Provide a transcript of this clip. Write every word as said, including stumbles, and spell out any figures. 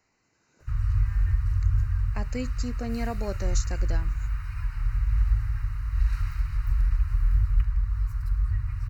А ты типа не работаешь тогда